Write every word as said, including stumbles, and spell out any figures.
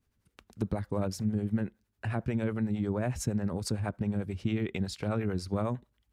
the Black Lives Movement happening over in the U S and then also happening over here in Australia as well.